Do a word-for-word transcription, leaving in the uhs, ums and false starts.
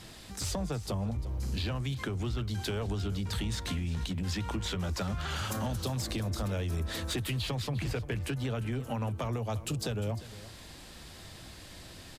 Sans attendre, j'ai envie que vos auditeurs, vos auditrices qui, qui nous écoutent ce matin entendent ce qui est en train d'arriver. C'est une chanson qui s'appelle Te dire adieu, on en parlera tout à l'heure.